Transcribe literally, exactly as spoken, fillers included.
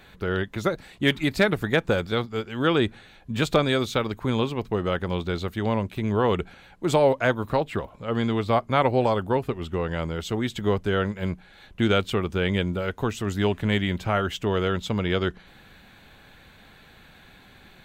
there, because you, you tend to forget that. It really, just on the other side of the Queen Elizabeth Way back in those days, if you went on King Road, it was all agricultural. I mean, there was not, not a whole lot of growth that was going on there. So we used to go out there and, and do that sort of thing. And, uh, of course, there was the old Canadian Tire store there and so many other